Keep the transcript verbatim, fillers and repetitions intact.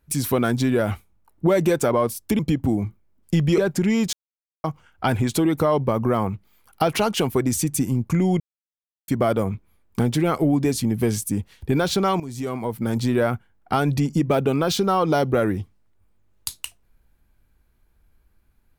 is for Nigeria, where get about three people. E be get rich and historical background. Attraction for the city include Ibadan, Nigeria's oldest university, the National Museum of Nigeria, and the Ibadan National Library.